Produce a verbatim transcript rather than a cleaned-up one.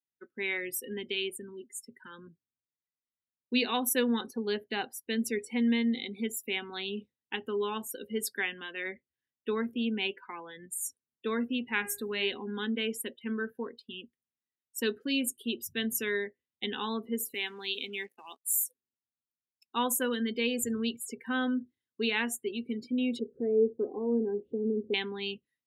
for prayers in the days and weeks to come. We also want to lift up Spencer Tinman and his family at the loss of his grandmother, Dorothy Mae Collins. Dorothy passed away on Monday, September fourteenth, so please keep Spencer and all of his family in your thoughts. Also, in the days and weeks to come, we ask that you continue to pray for all in our Shannon family